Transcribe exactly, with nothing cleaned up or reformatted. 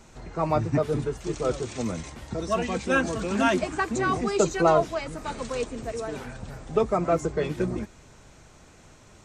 Cam atât avem de spus la acest moment. Care să facă exact ce au voie și ce nu au voie să facă băieții în perioada. Deocamdată ca interdicție.